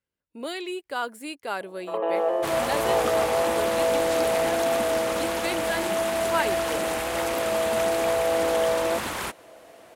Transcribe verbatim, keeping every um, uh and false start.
مٲلی کاغذی کاروٲیی پٮ۪ٹھ نظر تھاونہٕ مُتعلِق چھِ ہٮ۪کان یِتھ کٔنۍ زَن فایِل کٔرِتھ۔